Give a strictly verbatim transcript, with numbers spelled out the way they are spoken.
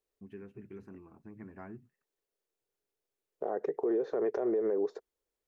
muchas de las películas animadas en general. Ah, qué curioso, a mí también me gusta.